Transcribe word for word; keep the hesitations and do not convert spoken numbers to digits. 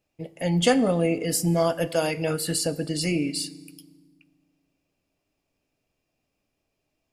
and generally is not a diagnosis of a disease.